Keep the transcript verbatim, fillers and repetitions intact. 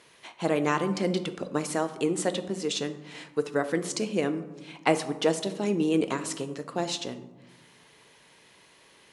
Had I not intended to put myself in such a position with reference to him as would justify me in asking the question?